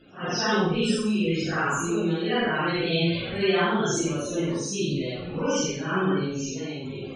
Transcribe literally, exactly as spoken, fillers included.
Facciamo defluire i fasi in maniera tale che creiamo una situazione possibile. Poi si trovano degli incidenti.